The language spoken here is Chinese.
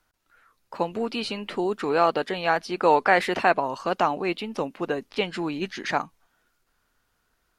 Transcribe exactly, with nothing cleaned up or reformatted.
恐怖地形图主要的镇压机构盖世太保和党卫军总部的建筑遗址上。